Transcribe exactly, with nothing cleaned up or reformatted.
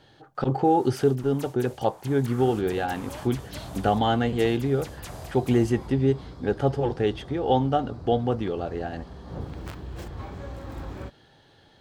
Kakao ısırdığında böyle patlıyor gibi oluyor yani. Full damağına yayılıyor. Çok lezzetli bir e, tat ortaya çıkıyor. Ondan bomba diyorlar yani.